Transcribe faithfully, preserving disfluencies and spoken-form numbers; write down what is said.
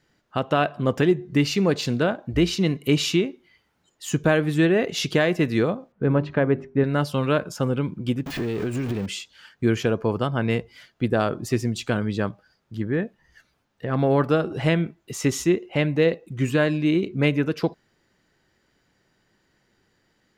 Hatta Natalie Deşi maçında Deşi'nin eşi süpervizöre şikayet ediyor ve maçı kaybettiklerinden sonra sanırım gidip e, özür dilemiş Yuri Sharapov'dan. Hani bir daha sesimi çıkarmayacağım gibi. E, ama orada hem sesi hem de güzelliği medyada çok